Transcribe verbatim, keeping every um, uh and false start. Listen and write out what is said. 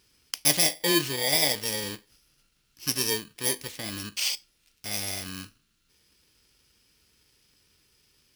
I thought overall, though, he did a great performance. Um,